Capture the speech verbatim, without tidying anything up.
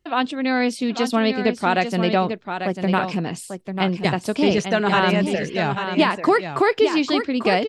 entrepreneurs who just want to make a good product and they don't, like, they're not chemists. Like, they're not chemists. That's okay. They just don't know how to answer. Yeah. Yeah. Cork, Cork is usually pretty good.